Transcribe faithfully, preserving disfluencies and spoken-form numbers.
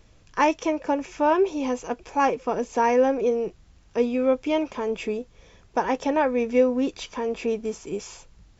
I can confirm he has applied for asylum in a European country but I cannot reveal which country this is